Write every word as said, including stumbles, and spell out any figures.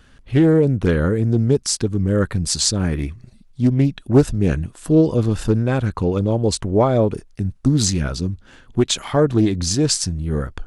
Here and there, in the midst of American society, you meet with men full of a fanatical and almost wild enthusiasm which hardly exists in Europe.